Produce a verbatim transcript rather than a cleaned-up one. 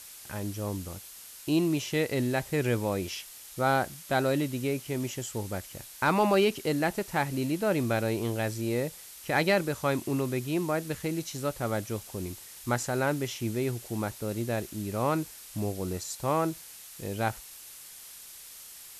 انجام داد. این میشه علت رواییش و دلایل دیگه که میشه صحبت کرد. اما ما یک علت تحلیلی داریم برای این قضیه که اگر بخوایم اونو بگیم باید به خیلی چیزا توجه کنیم، مثلا به شیوه حکومتداری در ایران، مغولستان، رفت